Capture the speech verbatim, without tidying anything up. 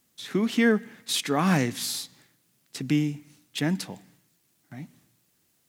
Who here strives to be gentle, right?